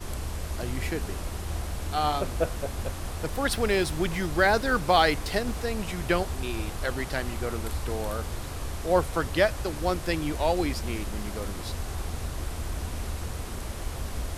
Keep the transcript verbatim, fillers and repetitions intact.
Uh, you should be. Um, the first one is, would you rather buy ten things you don't need every time you go to the store, or forget the one thing you always need when you go to the store?